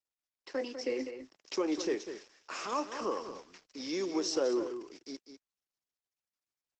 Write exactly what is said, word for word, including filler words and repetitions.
twenty-two. twenty-two. How come you were so